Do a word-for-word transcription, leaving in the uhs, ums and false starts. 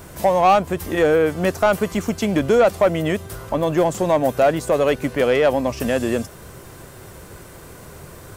Prendra un petit, euh, mettra un petit footing de deux à trois minutes en endurance fondamentale, histoire de récupérer avant d'enchaîner la deuxième.